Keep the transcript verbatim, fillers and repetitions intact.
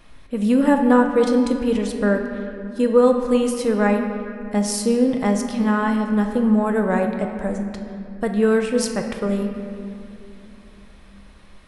If you have not written to Petersburg, you will please to write as soon as can. I have nothing more to write at present, but yours respectfully,